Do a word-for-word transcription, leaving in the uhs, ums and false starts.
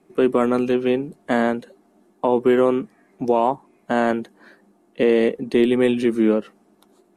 by Bernard Levin and Auberon Waugh, and a "Daily Mail" reviewer.